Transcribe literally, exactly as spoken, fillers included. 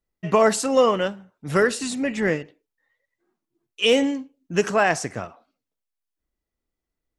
Barcelona versus Madrid in the Clásico.